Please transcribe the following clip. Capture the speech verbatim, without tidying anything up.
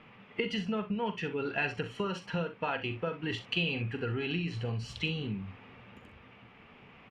It is not notable as the first third-party published game to the released on Steam.